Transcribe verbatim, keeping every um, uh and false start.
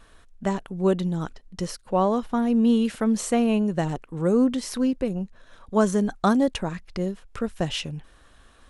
That would not disqualify me from saying that road sweeping was an unattractive profession.